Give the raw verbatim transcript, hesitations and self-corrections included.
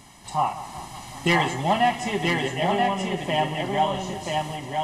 taught. There is one activity. There is one activity. Family, relative, family, relative.